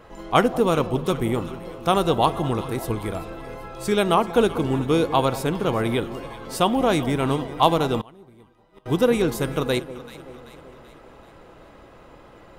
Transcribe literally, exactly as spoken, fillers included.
அடுத்து வர புத்த பியூன் தனது வாக்குமூலத்தை சொல்கிறார். சில நாட்களுக்கு முன்பு அவர் சென்ற வழியில் சமுராய் வீரனும் அவரது மனைவியும் குதிரையில் சென்றதை